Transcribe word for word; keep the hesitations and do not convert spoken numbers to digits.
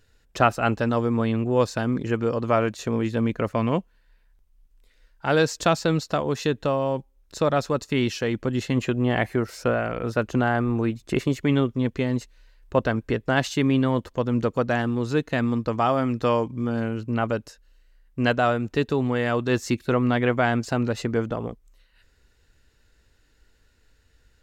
czas antenowy moim głosem i żeby odważyć się mówić do mikrofonu. Ale z czasem stało się to coraz łatwiejsze i po dziesięciu dniach już e, zaczynałem mówić dziesięć minut, nie pięć, potem piętnaście minut, potem dokładałem muzykę, montowałem to, e, nawet nadałem tytuł mojej audycji, którą nagrywałem sam dla siebie w domu.